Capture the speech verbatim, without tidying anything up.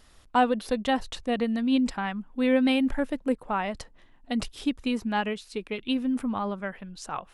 I would suggest that in the meantime we remain perfectly quiet, and keep these matters secret even from Oliver himself.